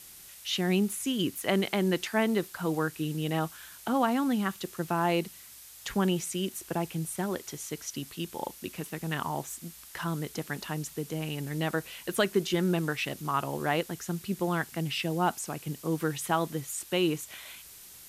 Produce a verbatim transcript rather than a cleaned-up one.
sharing seats and, and the trend of co-working, you know, oh, I only have to provide twenty seats, but I can sell it to sixty people because they're going to all come at different times of the day. And they're never, it's like the gym membership model, right? Like some people aren't going to show up, so I can oversell this space.